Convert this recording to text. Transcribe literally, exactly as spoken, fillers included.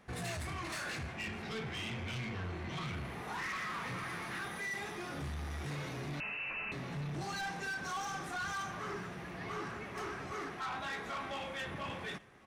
It could be number one. I feel good. Who left the dogs out? I like to move it, move it.